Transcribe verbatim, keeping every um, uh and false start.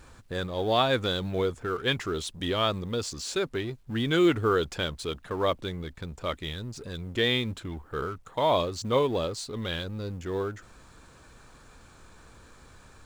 and ally them with her interests beyond the Mississippi, renewed her attempts at corrupting the Kentuckians, and gained to her cause no less a man than George